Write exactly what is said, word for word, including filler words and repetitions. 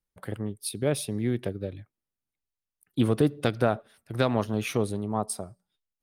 кормить себя, семью и так далее. И вот эти тогда, тогда можно еще заниматься